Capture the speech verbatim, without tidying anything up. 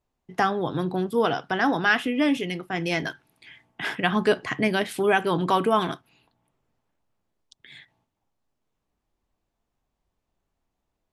当我们工作了。本来我妈是认识那个饭店的，然后给他那个服务员给我们告状了。